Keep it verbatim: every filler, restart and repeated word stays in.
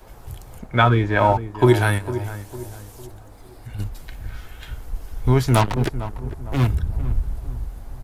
나도 이제 어 거기를 다니는 거지. 응. 이것이 나쁜 응.